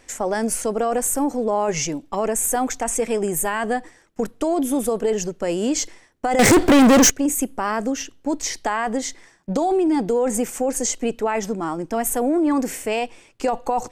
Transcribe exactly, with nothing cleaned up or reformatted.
falando sobre a oração relógio, a oração que está a ser realizada por todos os obreiros do país para repreender os principados, potestades, dominadores e forças espirituais do mal. Então essa união de fé que ocorre